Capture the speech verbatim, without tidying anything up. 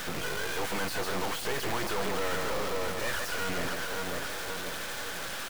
Heel veel mensen hebben nog steeds moeite om er echt een